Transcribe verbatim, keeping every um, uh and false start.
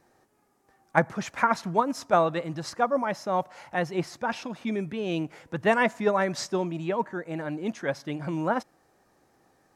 I push past one spell of it and discover myself as a special human being, but then I feel I am still mediocre and uninteresting unless